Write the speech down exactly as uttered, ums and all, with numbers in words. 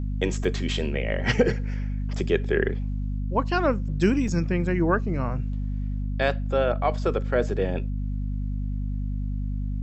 institution there to get through. What kind of duties and things are you working on? At the Office of the President,